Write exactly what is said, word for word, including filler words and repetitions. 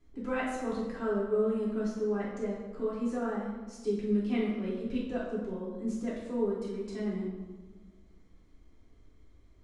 The bright spot of colour rolling across the white deck caught his eye. Stooping mechanically, he picked up the ball and stepped forward to return it.